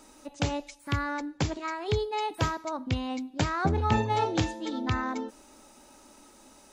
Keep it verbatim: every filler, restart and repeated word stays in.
Przeczam krainę zapomnień, ja w rolę myśli mam.